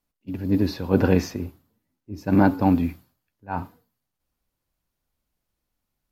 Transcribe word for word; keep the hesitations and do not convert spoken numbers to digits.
Il venait de se redresser, et sa main tendue, là.